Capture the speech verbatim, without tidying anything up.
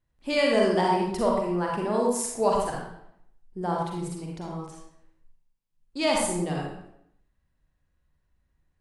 Hear the lad talking like an old squatter, laughed Mister MacDonald. Yes and no.